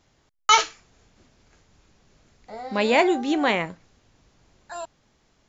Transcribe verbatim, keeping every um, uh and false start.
моя любимая